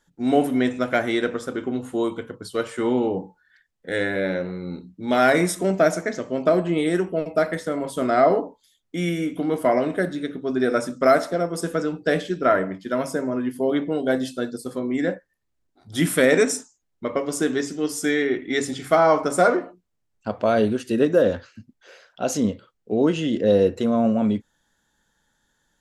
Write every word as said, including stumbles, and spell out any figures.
um movimento na carreira para saber como foi, o que, é que a pessoa achou. É, mas contar essa questão, contar o dinheiro, contar a questão emocional. E, como eu falo, a única dica que eu poderia dar se prática era você fazer um test drive, tirar uma semana de folga e ir para um lugar distante da sua família, de férias, mas para você ver se você ia sentir falta, sabe? Rapaz, gostei da ideia. Assim, hoje é, tem um um amigo